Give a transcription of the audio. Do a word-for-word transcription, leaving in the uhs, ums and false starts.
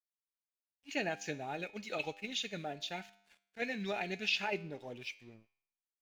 Die internationale und die europäische Gemeinschaft können nur eine bescheidene Rolle spielen.